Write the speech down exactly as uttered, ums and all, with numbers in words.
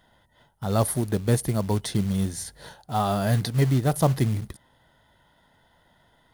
Alafu, the best thing about him is, uh, and maybe that's something